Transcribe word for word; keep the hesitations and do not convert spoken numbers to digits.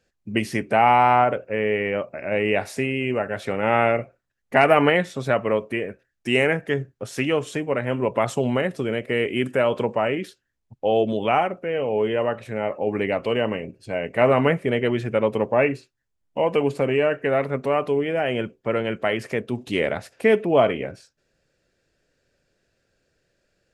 visitar eh, y así, vacacionar cada mes, o sea, pero ti- tienes que, sí o sí, por ejemplo, pasa un mes, tú tienes que irte a otro país o mudarte o ir a vacacionar obligatoriamente. O sea, cada mes tienes que visitar otro país. O te gustaría quedarte toda tu vida en el, pero en el país que tú quieras. ¿Qué tú harías?